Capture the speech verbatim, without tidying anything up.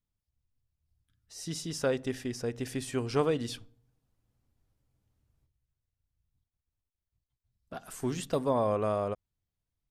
Si, si, ça a été fait. Ça a été fait sur Java Edition. Bah, faut juste avoir la, la-